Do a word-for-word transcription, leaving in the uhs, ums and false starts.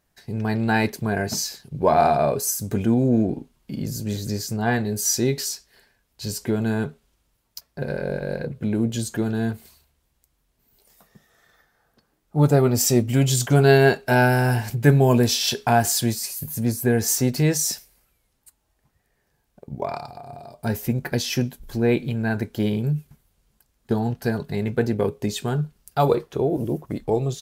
in my nightmares. Wow, blue is with this nine and six. Just gonna uh, blue just gonna what I wanna say. Blue just gonna uh, demolish us with with their cities. Wow, I think I should play another game. Don't tell anybody about this one. Oh wait, oh look, we almost